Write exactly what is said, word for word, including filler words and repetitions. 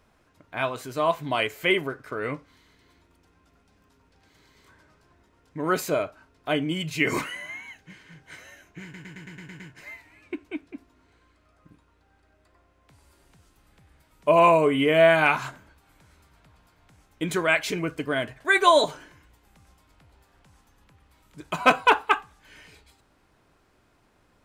Alice is off, my favorite crew. Marissa, I need you. Oh, yeah. Interaction with the ground. Wriggle!